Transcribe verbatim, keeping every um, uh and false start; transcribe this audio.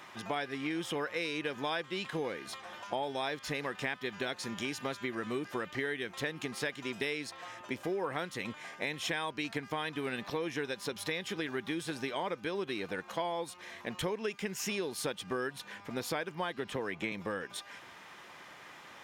by the use or aid of live decoys. All live, tame, or captive ducks and geese must be removed for a period of ten consecutive days before hunting and shall be confined to an enclosure that substantially reduces the audibility of their calls and totally conceals such birds from the sight of migratory game birds.